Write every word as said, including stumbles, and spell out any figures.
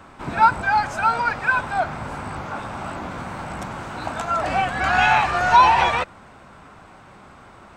Get up there, Selwood! Get up there!